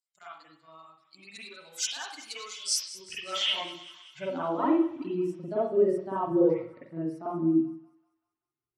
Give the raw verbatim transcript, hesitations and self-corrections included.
правда, эмигрировал в Штаты, где уже был приглашен в журнал Life и спустя года стал обложкой. Это самый